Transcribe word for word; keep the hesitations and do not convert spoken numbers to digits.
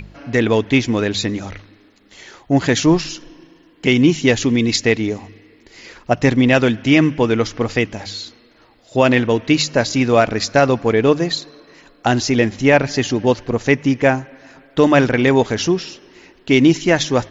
del bautismo del Señor. Un Jesús que inicia su ministerio. Ha terminado el tiempo de los profetas. Juan el Bautista ha sido arrestado por Herodes. Al silenciarse su voz profética, toma el relevo Jesús, que inicia su actividad